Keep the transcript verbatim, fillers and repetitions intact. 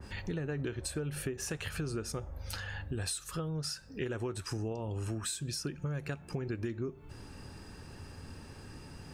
Et la dague de rituel fait sacrifice de sang. La souffrance et la voix du pouvoir. Vous subissez un à quatre points de dégâts.